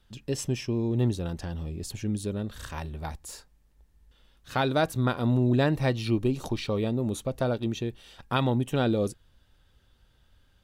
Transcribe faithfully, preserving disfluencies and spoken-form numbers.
اسمشو نمیذارن تنهایی، اسمشو میذارن خلوت. خلوت معمولاً تجربه خوشایند و مثبت تلقی میشه، اما میتونه لحاظ